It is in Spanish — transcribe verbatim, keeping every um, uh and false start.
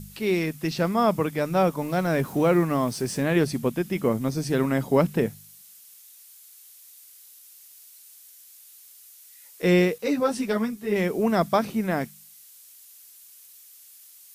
Que te llamaba porque andaba con ganas de jugar unos escenarios hipotéticos. No sé si alguna vez jugaste. Eh, es básicamente una página